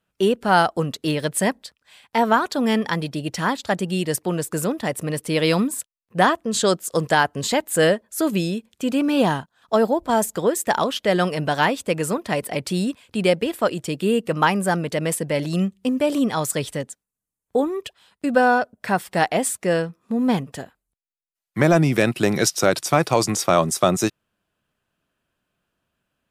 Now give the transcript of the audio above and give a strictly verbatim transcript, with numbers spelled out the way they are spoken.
E P A und E-Rezept, Erwartungen an die Digitalstrategie des Bundesgesundheitsministeriums, Datenschutz und Datenschätze sowie die DEMEA, Europas größte Ausstellung im Bereich der Gesundheits-I T, die der B V I T G gemeinsam mit der Messe Berlin in Berlin ausrichtet. Und über kafkaeske Momente. Melanie Wendling ist seit zweitausendzweiundzwanzig